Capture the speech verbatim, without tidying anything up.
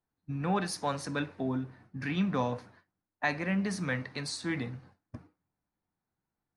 No responsible Pole dreamed of aggrandizement in Sweden.